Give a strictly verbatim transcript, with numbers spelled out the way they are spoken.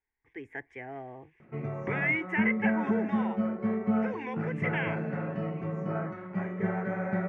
도 있었죠. 으이 잘했다고 뭐 또 뭐 끝이나.